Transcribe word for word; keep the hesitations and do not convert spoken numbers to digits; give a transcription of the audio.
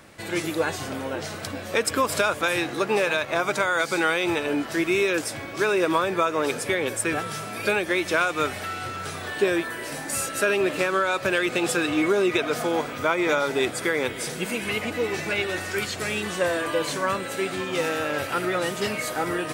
three D glasses and all that. It's cool stuff. I, looking at uh, Avatar up and running in three D is really a mind-boggling experience. They've yeah. done a great job of you know, setting the camera up and everything so that you really get the full value of the experience. Do you think many people will play with three screens, uh, the surround three D uh, Unreal Engines? Unreal